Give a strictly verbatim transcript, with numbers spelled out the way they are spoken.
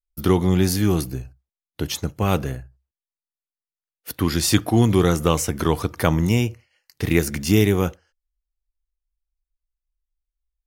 Вздрогнули звезды, точно падая. В ту же секунду раздался грохот камней, треск дерева,